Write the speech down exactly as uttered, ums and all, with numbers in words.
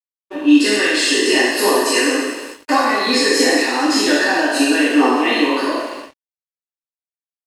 已针对事件做了结论。告别仪式现场，记者看到几位老年游客。